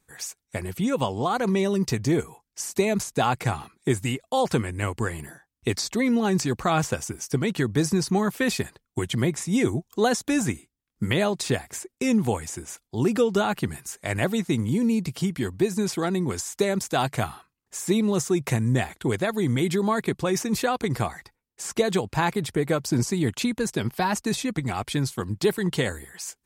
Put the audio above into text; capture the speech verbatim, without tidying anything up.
And if you have a lot of mailing to do, Stamps dot com is the ultimate no-brainer. It streamlines your processes to make your business more efficient, which makes you less busy. Mail checks, invoices, legal documents, and everything you need to keep your business running with Stamps dot com. Seamlessly connect with every major marketplace and shopping cart. Schedule package pickups and see your cheapest and fastest shipping options from different carriers.